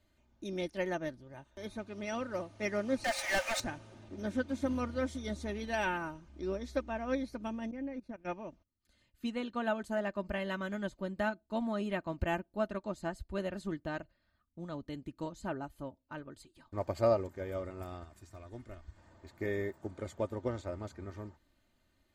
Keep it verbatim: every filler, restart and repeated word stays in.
y me trae la verdura. Eso que me ahorro, pero no es así la cosa. Nosotros somos dos y enseguida digo esto para hoy, esto para mañana y se acabó. Fidel, con la bolsa de la compra en la mano, nos cuenta cómo ir a comprar cuatro cosas puede resultar un auténtico sablazo al bolsillo. Una pasada lo que hay ahora en la cesta de la compra. Es que compras cuatro cosas, además que no son